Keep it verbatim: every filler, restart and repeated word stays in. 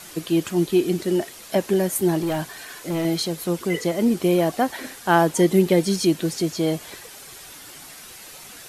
기 총기 인터넷 애플레스나리아 셰프소크제 아니 데야다 아 제dunga지지도 세제